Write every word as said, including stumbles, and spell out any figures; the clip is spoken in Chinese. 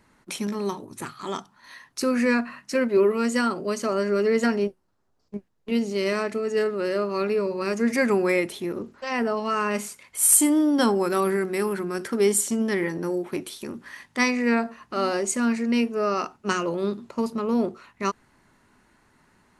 听的老杂了，就是就是比如说像我小的时候，就是像林俊杰呀、周杰伦呀、王力宏啊，就是这种我也听。现在的话，新新的我倒是没有什么特别新的人的我会听，但是呃，像是那个马龙 Post Malone。